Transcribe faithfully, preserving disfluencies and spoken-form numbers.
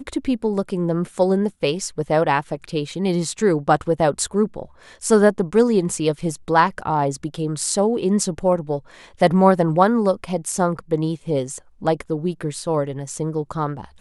to people looking them full in the face without affectation, it is true, but without scruple, so that the brilliancy of his black eyes became so insupportable that more than one look had sunk beneath his, like the weaker sword in a single combat.